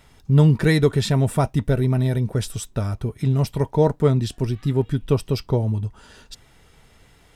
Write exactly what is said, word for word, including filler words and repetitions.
Non credo che siamo fatti per rimanere in questo stato. Il nostro corpo è un dispositivo piuttosto scomodo.